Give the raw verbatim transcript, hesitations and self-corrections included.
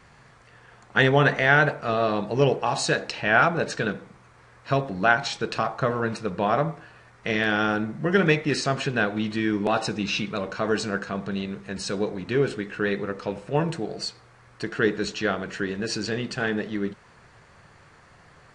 I want to add um, a little offset tab that's going to help latch the top cover into the bottom. And we're going to make the assumption that we do lots of these sheet metal covers in our company, and so what we do is we create what are called form tools to create this geometry. And this is any time that you would